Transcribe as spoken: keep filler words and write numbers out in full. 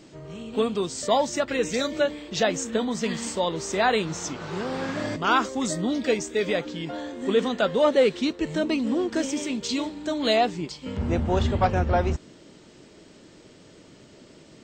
Quando o sol se apresenta, já estamos em solo cearense. Marcos nunca esteve aqui. O levantador da equipe também nunca se sentiu tão leve. Depois que eu passei na travessia,